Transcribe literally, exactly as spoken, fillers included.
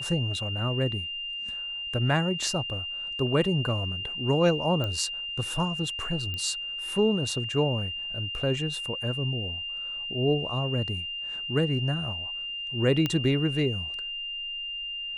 things are now ready. The marriage supper, the wedding garment, royal honours, the Father's presence, fullness of joy, and pleasures for evermore. All are ready, ready now, ready to be revealed.